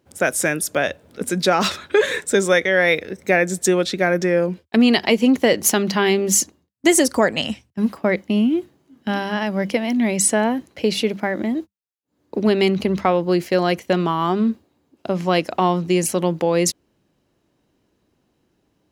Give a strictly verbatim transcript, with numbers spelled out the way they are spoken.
It's that sense, but it's a job. So it's like, all right, you gotta just do what you gotta do. I mean, I think that sometimes... This is Courtney. I'm Courtney. Uh, I work at Manresa, pastry department. Women can probably feel like the mom of like all of these little boys.